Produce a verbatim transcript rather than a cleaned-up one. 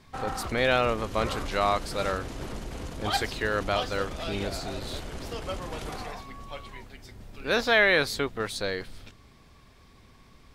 It's made out of a bunch of jocks that are insecure about their penises. This area is super safe.